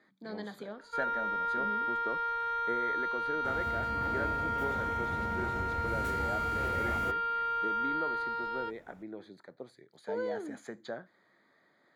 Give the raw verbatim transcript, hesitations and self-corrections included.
¿Dónde nació? Cerca de donde nació, uh-huh. justo. Eh, le concede una beca y gran equipo realizó sus estudios en la Escuela de Arte de Dresde de mil novecientos nueve a mil novecientos catorce. O sea, uh. ya se acecha